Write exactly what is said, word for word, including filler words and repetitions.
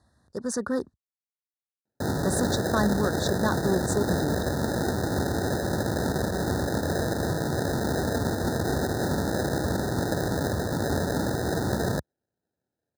It was a great that such a fine work should not be exhibited.